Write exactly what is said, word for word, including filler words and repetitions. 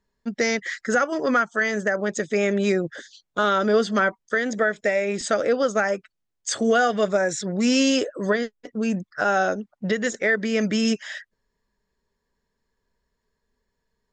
something because I went with my friends that went to FAMU. Um, it was my friend's birthday, so it was like twelve of us. We rent we uh did this Airbnb